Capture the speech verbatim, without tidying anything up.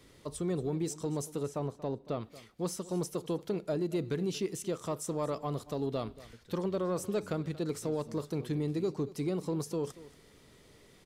қатысумен он бес қылмыстық іс анықталыпты. Осы қылмыстық топтың әлі де бірнеше іске қатысы бары анықталуда. Тұрғындар арасында компьютерлік сауаттылықтың төмендігі көптеген қылмыстық